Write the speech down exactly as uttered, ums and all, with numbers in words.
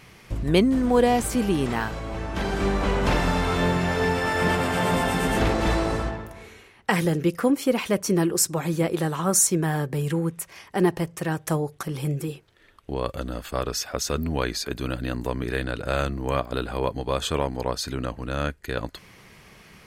من مراسلينا. أهلا بكم في رحلتنا الأسبوعية إلى العاصمة بيروت. أنا بترا طوق الهندي وأنا فارس حسن، ويسعدنا أن ينضم إلينا الآن وعلى الهواء مباشرة مراسلنا هناك